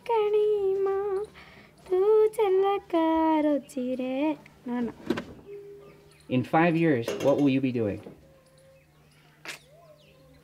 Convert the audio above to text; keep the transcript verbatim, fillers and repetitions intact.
కణీమా తూ చల్లకారొచ్చిరే. No, no. In five years, what will you be doing?